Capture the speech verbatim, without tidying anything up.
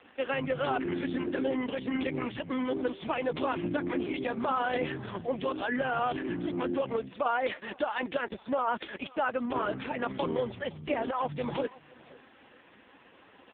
Reingeraten zwischen Dimmeln, Brüchen, dicken Schritten und nem Schweinebad. Sagt man hier ja Mai und dort Alert, sieht man dort null zwei, da ein ganzes Maß. Ich sage mal, keiner von uns ist gerne auf dem Holz.